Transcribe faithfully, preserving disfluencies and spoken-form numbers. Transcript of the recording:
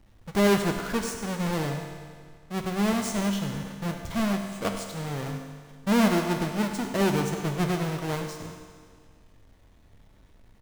There's a crisp mirror, with warm sunshine and a tan frosty air, mingled with the woodsy odours of the river and grassy.